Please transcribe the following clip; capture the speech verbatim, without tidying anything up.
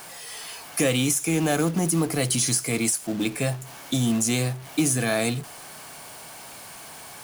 Корейская Народно-Демократическая Республика, Индия, Израиль,